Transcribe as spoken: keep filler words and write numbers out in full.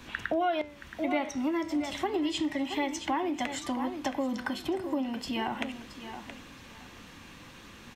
Ой, ребят, мне на этом телефоне вечно кончается память, так что вот такой вот костюм какой-нибудь я хочу.